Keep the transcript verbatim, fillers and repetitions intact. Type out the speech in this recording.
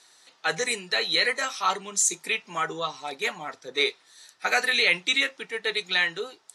ಅದರಿಂದ ಎರಡು hormone secret ಮಾಡುವ ಹಾಗೆ ಮಾಡ್ತದೆ. ಹಾಗಾದ್ರೆ ಇಲ್ಲಿ ಆಂಟೀರಿಯರ್ ಪಿಟ್ಯೂಟರಿ ಗ್ಲ್ಯಾಂಡ್